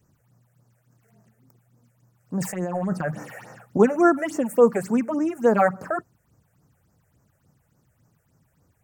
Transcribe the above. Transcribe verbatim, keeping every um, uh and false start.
Let me say that one more time. When we're mission-focused, we believe that our purpose